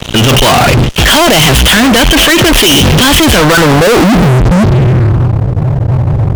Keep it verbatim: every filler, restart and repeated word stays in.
Apply. Coda has turned up the frequency. Buses are running low.